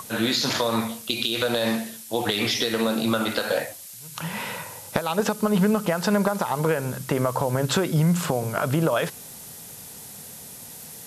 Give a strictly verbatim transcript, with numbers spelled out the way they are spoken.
Analysen von gegebenen Problemstellungen immer mit dabei. Herr Landeshauptmann, ich würde noch gern zu einem ganz anderen Thema kommen, zur Impfung. Wie läuft